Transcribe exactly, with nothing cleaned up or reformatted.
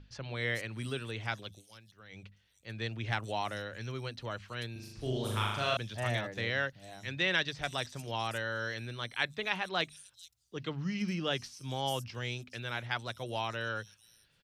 somewhere, and we literally had like one drink, and then we had water, and then we went to our friend's pool and hot tub and just hung out there. Yeah. And then I just had like some water, and then like I think I had like like a really like small drink, and then I'd have like a water.